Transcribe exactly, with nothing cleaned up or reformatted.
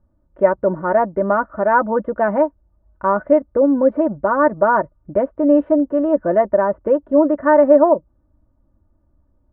क्या तुम्हारा दिमाग खराब हो चुका है? आखिर तुम मुझे बार बार डेस्टिनेशन के लिए गलत रास्ते क्यों दिखा रहे हो?